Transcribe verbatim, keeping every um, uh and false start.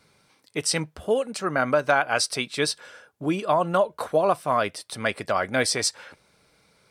It's important to remember that as teachers, we are not qualified to make a diagnosis.